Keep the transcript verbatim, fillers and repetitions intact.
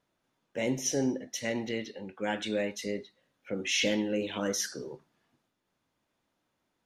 Benson attended and graduated from Schenley High School.